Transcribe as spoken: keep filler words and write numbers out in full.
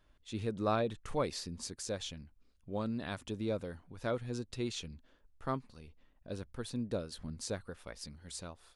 She had lied twice in succession, one after the other, without hesitation, promptly, as a person does when sacrificing herself.